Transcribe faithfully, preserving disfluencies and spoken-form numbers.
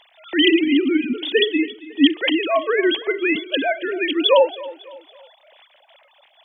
Creating the illusion of safety, these crazy operators quickly and accurately result